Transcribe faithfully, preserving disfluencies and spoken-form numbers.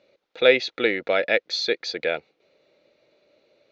Place blue by x six again.